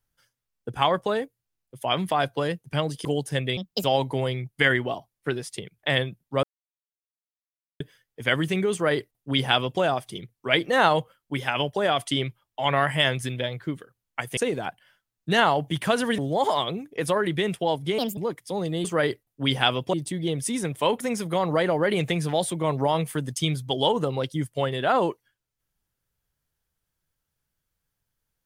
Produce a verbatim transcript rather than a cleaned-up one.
The power play, the five on five play, the penalty kill, goaltending is all going very well for this team. And if everything goes right, we have a playoff team. Right now, we have a playoff team on our hands in Vancouver. I think say that. Now, because everything long, it's already been twelve games. Look, it's only names right. We have a two game season, folks. Things have gone right already, and things have also gone wrong for the teams below them, like you've pointed out.